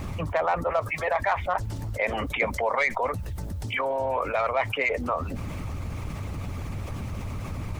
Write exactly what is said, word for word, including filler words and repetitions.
instalando la primera casa en un tiempo récord. Yo la verdad es que no